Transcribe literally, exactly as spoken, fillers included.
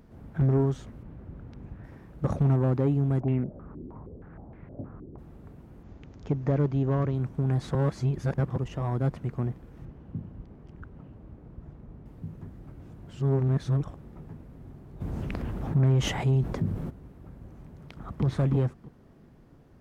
امروز به خانواده‌ای اومدیم که در و دیوار این خونه ساسی زده پر شهادت میکنه. زور مثل خونه شهید عباس علیف